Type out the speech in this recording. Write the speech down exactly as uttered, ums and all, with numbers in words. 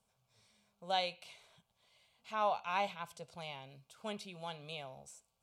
Like how I have to plan twenty-one meals